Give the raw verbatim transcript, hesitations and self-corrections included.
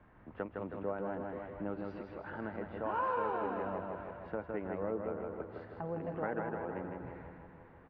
Jumped onto the dry line, and there was a six-foot hammerhead shark circling, uh, circling her over. I wouldn't incredible. I mean,